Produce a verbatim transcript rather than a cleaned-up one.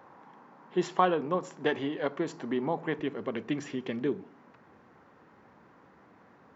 His father notes that he appears to be more creative about the things he can do.